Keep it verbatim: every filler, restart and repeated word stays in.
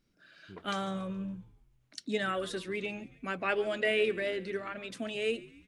Um, you know, I was just reading my Bible one day, read Deuteronomy twenty-eight,